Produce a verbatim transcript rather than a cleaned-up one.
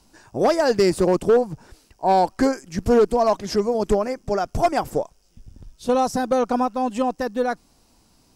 Royal Day se retrouve en queue du peloton alors que les chevaux vont tourner pour la première fois. Cela symbole comme attendu en tête de la